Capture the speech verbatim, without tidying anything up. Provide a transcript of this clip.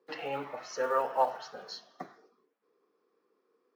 him of several offices.